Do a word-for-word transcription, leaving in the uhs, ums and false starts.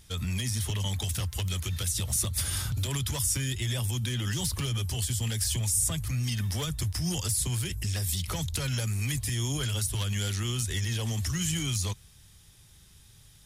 Mais il faudra encore faire preuve d'un peu de patience. Dans le Thouarcé et l'Hervaudais, le Lions Club poursuit son action cinq mille boîtes pour sauver la vie. Quant à la météo, elle restera nuageuse et légèrement pluvieuse.